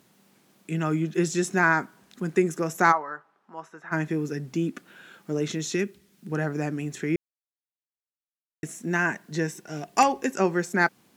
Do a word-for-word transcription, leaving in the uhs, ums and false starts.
you know, you it's just not, when things go sour, most of the time, if it was a deep relationship, whatever that means for you, it's not just, uh, oh, it's over, snap.